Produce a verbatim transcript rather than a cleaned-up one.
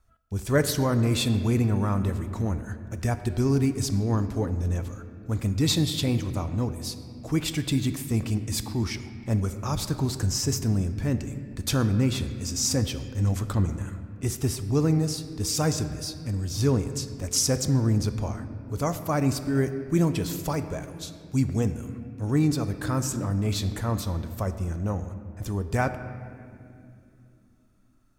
With threats to our nation waiting around every corner, adaptability is more important than ever. When conditions change without notice, quick strategic thinking is crucial, and with obstacles consistently impending, determination is essential in overcoming them. It's this willingness, decisiveness, and resilience that sets Marines apart. With our fighting spirit, we don't just fight battles, we win them. Marines are the constant our nation counts on to fight the unknown, and through adapt